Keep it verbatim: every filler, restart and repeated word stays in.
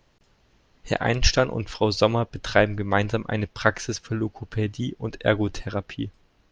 Herr Einstein und Frau Sommer betreiben gemeinsam eine Praxis für Logopädie und Ergotherapie.